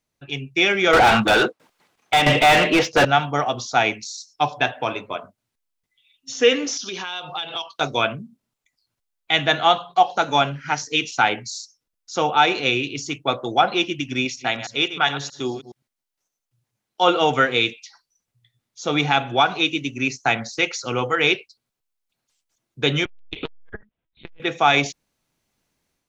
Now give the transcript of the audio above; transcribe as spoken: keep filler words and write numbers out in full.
interior angle, and n is the number of sides of that polygon. Since we have an octagon, and an octagon has eight sides, so I A is equal to one hundred eighty degrees times eight minus two all over eight. So we have one hundred eighty degrees times six all over eight. The numerator simplifies